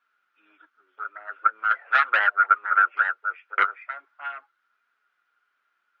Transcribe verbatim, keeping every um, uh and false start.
به نظر مثلا در واقع مراجعت داشته باشم هم